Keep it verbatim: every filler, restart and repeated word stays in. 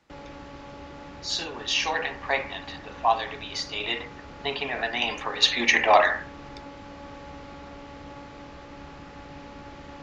Sue is short and pregnant, the father-to-be stated, thinking of a name for his future daughter.